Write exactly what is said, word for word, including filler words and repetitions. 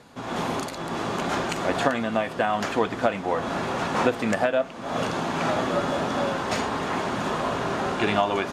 by turning the knife down toward the cutting board, lifting the head up, getting all the way through.